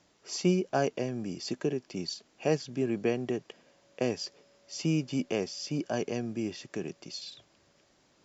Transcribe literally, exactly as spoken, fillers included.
C I M B Securities has been rebranded as C G S C I M B Securities